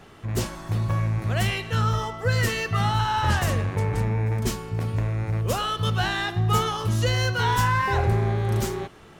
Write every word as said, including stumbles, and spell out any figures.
But ain't no pretty boy on my backbone shiver.